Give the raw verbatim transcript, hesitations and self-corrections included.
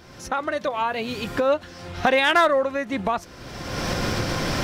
सामने तो आ रही एक हरियाणा रोडवेज की बस